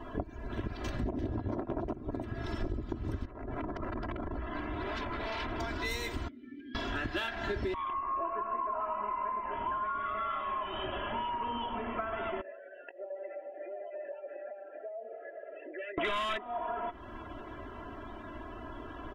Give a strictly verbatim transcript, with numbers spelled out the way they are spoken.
And that could be... John.